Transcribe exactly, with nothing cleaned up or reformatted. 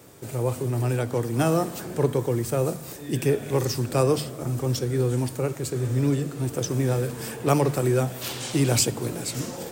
Se trabaja de una manera coordinada, protocolizada y que los resultados han conseguido demostrar que se disminuye con estas unidades la mortalidad y las secuelas.